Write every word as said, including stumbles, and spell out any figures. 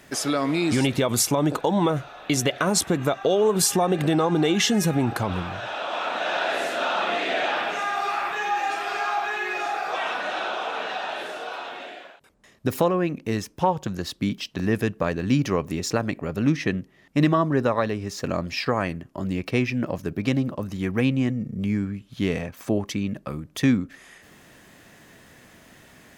Unity of Islamic Ummah is the aspect that all of Islamic denominations have in common. The following is part of the speech delivered by the leader of the Islamic Revolution in Imam Rida alayhi salam's shrine on the occasion of the beginning of the Iranian New Year fourteen oh two.